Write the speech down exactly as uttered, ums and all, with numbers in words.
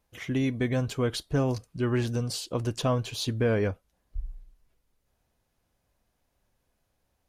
He began to expel the residents of the town to Siberia.